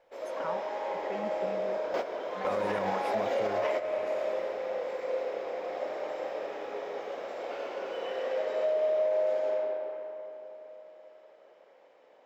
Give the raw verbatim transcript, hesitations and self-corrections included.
Sal é incrível. Mas ele é um ótimo ator.